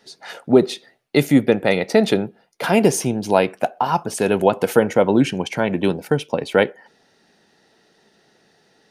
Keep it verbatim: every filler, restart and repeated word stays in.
which, if you've been paying attention, kind of seems like the opposite of what the French Revolution was trying to do in the first place, right?